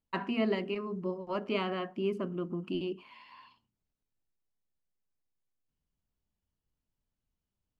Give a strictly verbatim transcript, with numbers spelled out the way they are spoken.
आती अलग है, वो बहुत याद आती है सब लोगों की।